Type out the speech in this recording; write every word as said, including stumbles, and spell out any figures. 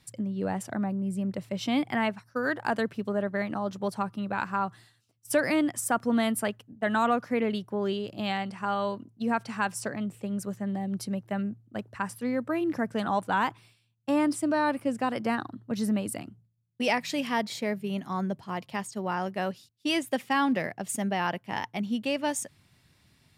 in the U S are magnesium deficient. And I've heard other people that are very knowledgeable talking about how certain supplements, like they're not all created equally, and how you have to have certain things within them to make them like pass through your brain correctly and all of that. And Cymbiotica's got it down, which is amazing. We actually had Shervin on the podcast a while ago. He is the founder of Cymbiotica, and he gave us